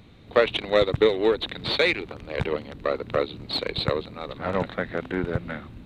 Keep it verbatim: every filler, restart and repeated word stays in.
Question whether Bill Wirtz can say to them they're doing it by the president's say-so is another matter. I don't think I'd do that now.